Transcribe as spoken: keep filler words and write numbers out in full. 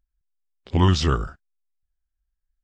loser.